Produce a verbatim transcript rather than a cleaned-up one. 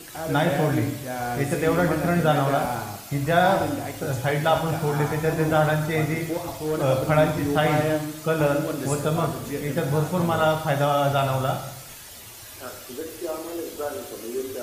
नाही सोडली याच्यात एवढा डिफरन्स जाणवला की ज्या साईडला आपण सोडले त्याच्यात त्या झाडांची जी फळांची साईज, कलर व चमक याच्यात भरपूर मला फायदा जाणवला.